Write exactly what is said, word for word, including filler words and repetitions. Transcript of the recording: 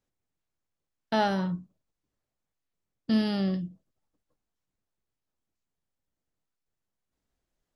Ờ. Ừ.